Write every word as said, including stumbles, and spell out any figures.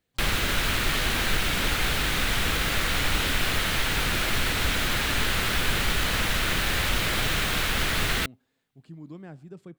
O que mudou minha vida foi